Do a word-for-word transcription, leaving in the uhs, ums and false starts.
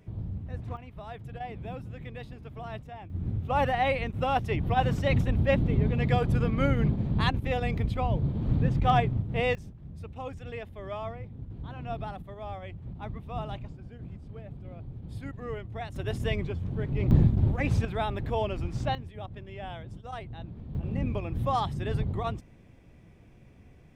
It's twenty-five today. Those are the conditions to fly a ten. Fly the eight in thirty, fly the six in fifty. You're going to go to the moon and feel in control. This kite is supposedly a Ferrari. I don't know about a Ferrari. I prefer like a Suzuki Swift or a Subaru Impreza. This thing just freaking races around the corners and sends you up in the air. It's light and, and nimble and fast. It isn't grunty.